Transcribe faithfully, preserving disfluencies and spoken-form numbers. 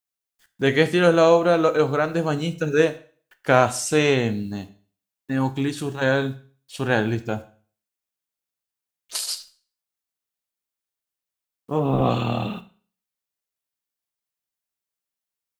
¿De qué estilo es la obra Lo- Los grandes bañistas de Casene? Neoclis surreal, surrealista. Ah,